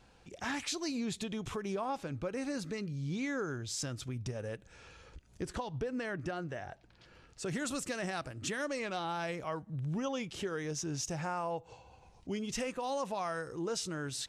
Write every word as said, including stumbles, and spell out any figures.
actually used to do pretty often, but it has been years since we did it. It's called Been There, Done That. So here's what's going to happen. Jeremy and I are really curious as to how, when you take all of our listeners'